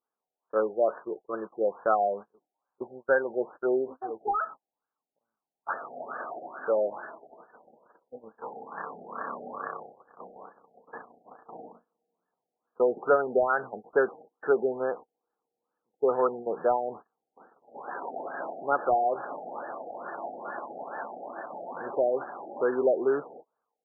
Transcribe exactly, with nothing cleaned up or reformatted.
So watch it when it gets out. It's available food. So So it's slowing down. I'm still triggering it. Still holding it down. Not bad. Okay, so you let loose.